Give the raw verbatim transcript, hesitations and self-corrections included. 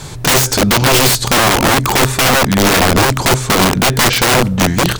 Test d'enregistreur microphone via microphone détachable du Virtual.